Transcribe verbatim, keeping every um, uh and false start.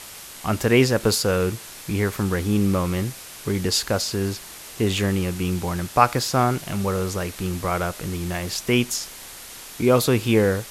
On today's episode, we hear from Raheen Momin, where he discusses his journey of being born in Pakistan and what it was like being brought up in the United States. We also hear